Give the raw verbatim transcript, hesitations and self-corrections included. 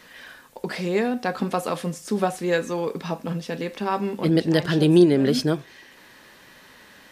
okay, da kommt was auf uns zu, was wir so überhaupt noch nicht erlebt haben. Und Inmitten der Pandemie nämlich, ne?